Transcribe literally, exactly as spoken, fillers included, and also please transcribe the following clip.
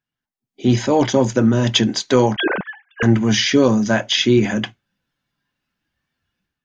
He thought of the merchant's daughter, and was sure that she had